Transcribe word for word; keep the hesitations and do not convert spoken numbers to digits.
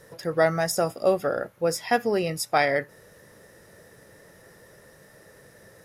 to run myself over was heavily inspired